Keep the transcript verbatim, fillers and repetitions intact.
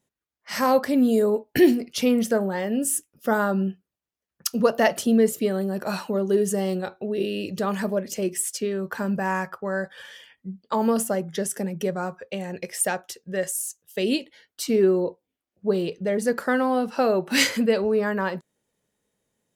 how can you change the lens from what that team is feeling like, oh, we're losing, we don't have what it takes to come back, we're almost like just going to give up and accept this fate, to wait, there's a kernel of hope that we are not